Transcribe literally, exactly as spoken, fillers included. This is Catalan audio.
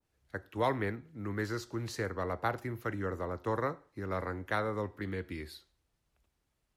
Actualment només es conserva la part inferior de la torre i l'arrencada del primer pis.